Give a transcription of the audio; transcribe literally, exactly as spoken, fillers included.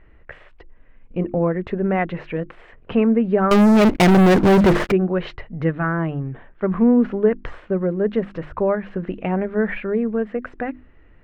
In order to the magistrates came the young and eminently distinguished divine, from whose lips the religious discourse of the anniversary was expected.